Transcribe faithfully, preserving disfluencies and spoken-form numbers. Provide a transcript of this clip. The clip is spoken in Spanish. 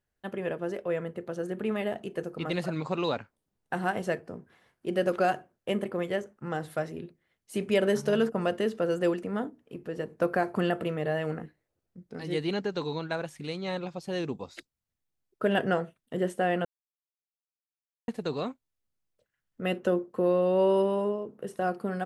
la primera fase, obviamente pasas de primera y te toca Y más tienes el fácil. mejor lugar. Ajá, exacto. Y te toca, entre comillas, más fácil. Si pierdes todos Ah, los combates, pasas de última y pues ya te toca con la primera de una. y a Entonces, ti no te tocó con la brasileña en la fase de grupos. con la... No, ella estaba en... ¿Te tocó? Me tocó... Estaba con una